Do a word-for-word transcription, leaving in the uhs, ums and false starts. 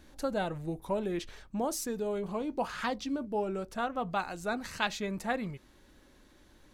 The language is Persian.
تا در وکالش ما صداهایی با حجم بالاتر و بعضن خشنتری می